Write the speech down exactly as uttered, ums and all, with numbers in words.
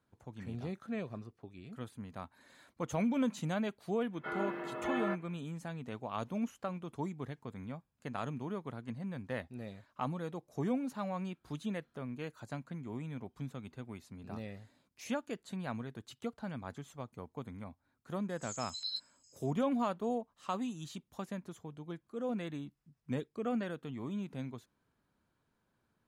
폭입니다. 굉장히 크네요, 감소폭이. 그렇습니다. 뭐 정부는 지난해 구월부터 기초연금이 인상이 되고 아동수당도 도입을 했거든요. 나름 노력을 하긴 했는데 네. 아무래도 고용 상황이 부진했던 게 가장 큰 요인으로 분석이 되고 있습니다. 네. 취약계층이 아무래도 직격탄을 맞을 수밖에 없거든요. 그런데다가 고령화도 하위 이십 퍼센트 소득을 끌어내리, 내, 끌어내렸던 요인이 된 것으로